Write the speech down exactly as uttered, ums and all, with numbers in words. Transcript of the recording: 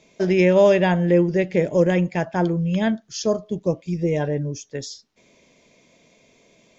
Aspaldi egoeran leudeke orain Katalunian Sortuko kidearen ustez.